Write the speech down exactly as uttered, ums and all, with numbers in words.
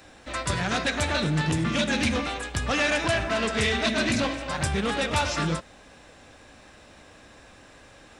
Oye, no te cuenta lo que yo te digo. Oye, recuerda lo que yo te digo, para que no te pase lo